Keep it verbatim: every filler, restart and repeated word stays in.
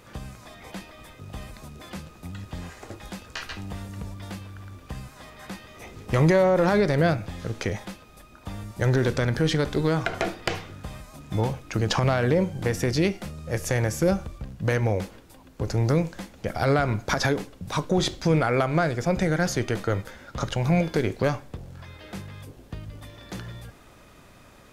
연결을 하게 되면 이렇게 연결됐다는 표시가 뜨고요. 뭐 저기 전화 알림, 메시지, 에스엔에스, 메모 뭐 등등 알람, 바, 자, 받고 싶은 알람만 이렇게 선택을 할 수 있게끔 각종 항목들이 있고요.